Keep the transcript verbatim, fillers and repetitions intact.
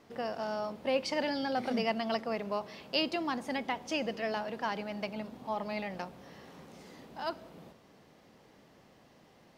പ്രേക്ഷകരിൽ നിന്നുള്ള പ്രതികരണങ്ങളൊക്കെ വരുമ്പോൾ ഏറ്റവും മനസ്സിനെ ടച്ച് ചെയ്തിട്ടുള്ള ഒരു കാര്യം എന്തെങ്കിലും ഓർമ്മയിലുണ്ടോ?